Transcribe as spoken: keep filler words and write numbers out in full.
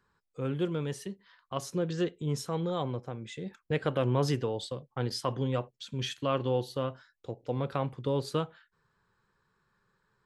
öldürmemesi aslında bize insanlığı anlatan bir şey. Ne kadar Nazi de olsa, hani sabun yapmışlar da olsa, toplama kampı da olsa